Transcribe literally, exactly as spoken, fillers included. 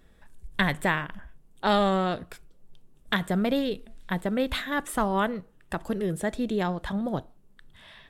อาจจะเอ่ออาจจะไม่ได้อาจจะไม่ทาบซ้อนกับคนอื่นซะทีเดียวทั้งหมด